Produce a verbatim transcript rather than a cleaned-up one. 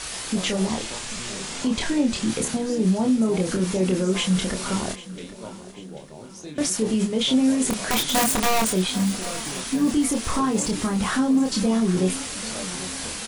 Eternity. Eternity is only one motive of their devotion to the cause. First, with these missionaries of Christian civilization, you will be surprised to find how much value they